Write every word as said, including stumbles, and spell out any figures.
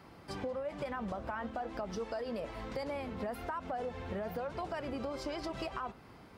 ચોરોએ તેના મકાન પર કબજો કરીને તેને રસ્તા પર રઝળતો કરી દીધો છે. જો કે આ